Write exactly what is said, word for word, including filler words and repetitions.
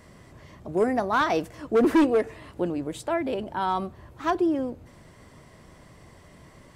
weren't alive when we were when we were starting. Um, how do you